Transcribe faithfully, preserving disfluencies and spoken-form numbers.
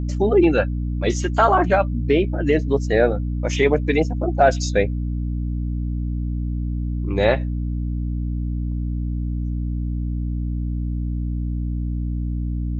fundo ainda. Mas você tá lá já bem para dentro do oceano. Eu achei uma experiência fantástica isso aí, né?